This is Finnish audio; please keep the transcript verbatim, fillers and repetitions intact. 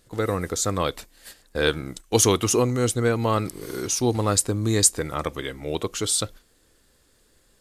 kun Veronika sanoit, osoitus on myös nimenomaan suomalaisten miesten arvojen muutoksessa.